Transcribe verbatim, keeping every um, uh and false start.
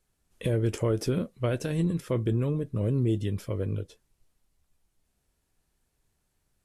Er wird heute weiterhin in Verbindung mit neuen Medien verwendet.